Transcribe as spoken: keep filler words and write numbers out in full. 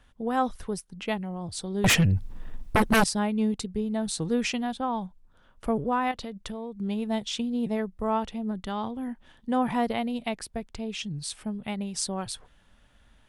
Wealth was the general solution, but this I knew to be no solution at all, for Wyatt had told me that she neither brought him a dollar nor had any expectations from any source.